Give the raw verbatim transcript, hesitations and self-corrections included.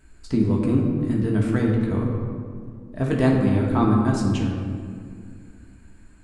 steady-looking and in a frayed coat, evidently a common messenger.